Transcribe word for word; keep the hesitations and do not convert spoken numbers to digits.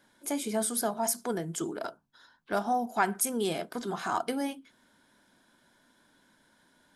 在学校宿舍的话是不能煮的，然后环境也不怎么好，因为